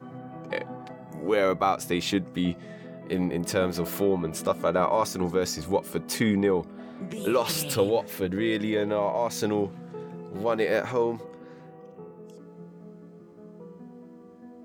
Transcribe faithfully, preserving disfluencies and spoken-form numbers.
whereabouts they should be in, in terms of form and stuff like that. Arsenal versus Watford, two nil. Lost to Watford, really, and uh, Arsenal won it at home.